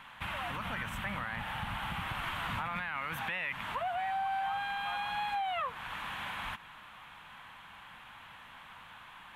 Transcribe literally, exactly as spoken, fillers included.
It looked like a stingray. I don't know, it was big.